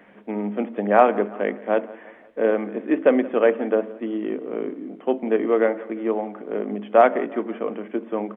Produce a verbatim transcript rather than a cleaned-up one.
letzten fünfzehn Jahre geprägt hat. Es ist damit zu rechnen, dass die Truppen der Übergangsregierung mit starker äthiopischer Unterstützung